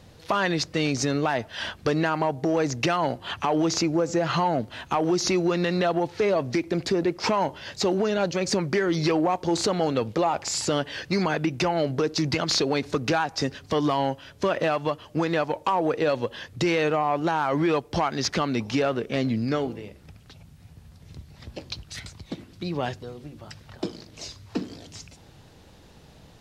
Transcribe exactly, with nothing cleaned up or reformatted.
finest things in life, but now my boy's gone. I wish he was at home. I wish he wouldn't have never fell victim to the chrome. So when I drink some beer, yo, I post some on the block, son. You might be gone, but you damn sure ain't forgotten for long, forever, whenever, or wherever. Dead or alive, real partners come together, and you know that. Be wise, though. Be wise.